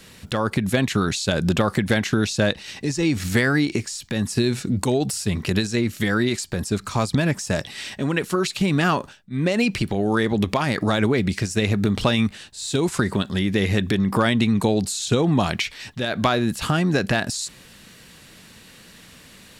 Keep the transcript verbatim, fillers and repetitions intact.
Dark Adventurer set. The Dark Adventurer set is a very expensive gold sync. It is a very expensive cosmetic set. And when it first came out, many people were able to buy it right away because they had been playing so frequently. They had been grinding gold so much that by the time that that